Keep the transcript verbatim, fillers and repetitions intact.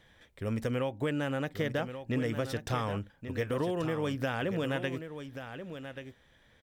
Kilomita mirongo inana na kenda ni Naivasha town. Rugendo ruru ni rwa ithaa rimwe na ndagika